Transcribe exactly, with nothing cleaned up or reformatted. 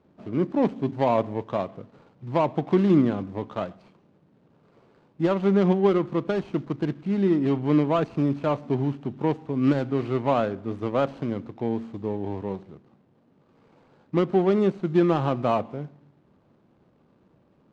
Це не просто два адвоката, два покоління адвокатів. Я вже не говорю про те, що потерпілі і обвинувачені часто густо просто не доживають до завершення такого судового розгляду. Ми повинні собі нагадати,